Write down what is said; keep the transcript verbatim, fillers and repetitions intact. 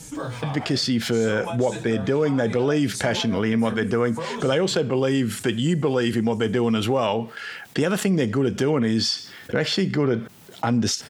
advocacy for what they're doing. They believe passionately in what they're doing, but they also believe that you believe in what they're doing as well. The other thing they're good at doing is they're actually good at understanding